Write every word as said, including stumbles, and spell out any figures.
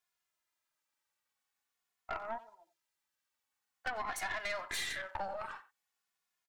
哦，那我好像还没有吃过。